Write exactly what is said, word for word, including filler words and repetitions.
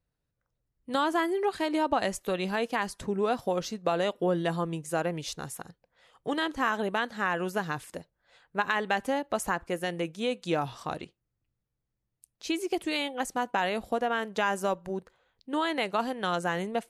نازنین رو خیلی‌ها با استوری هایی که از طلوع خورشید بالای قله ها میگذاره میشناسن. اونم تقریباً هر روز هفته و البته با سبک زندگی گیاهخواری. چیزی که توی این قسمت برای خود من جذاب بود، نوع نگاه نازنین به